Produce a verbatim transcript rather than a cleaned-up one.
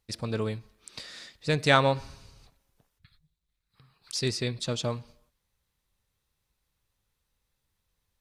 risponde lui. Ci sentiamo. Sì, sì, ciao ciao.